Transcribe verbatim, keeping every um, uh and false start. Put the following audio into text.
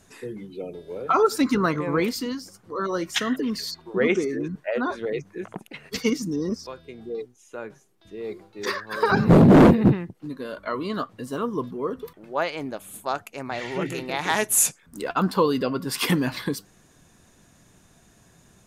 What? I was thinking like yeah. racist or like something stupid. Racist? Not racist? Business. Fucking game sucks dick, dude. Nigga, are we in a... Is that a laboratory? What in the fuck am I looking at? Yeah, I'm totally done with this game after this.